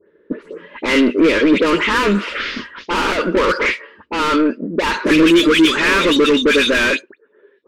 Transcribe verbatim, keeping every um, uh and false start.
and you know you don't have uh, work. Um, that when you when you have a little bit of that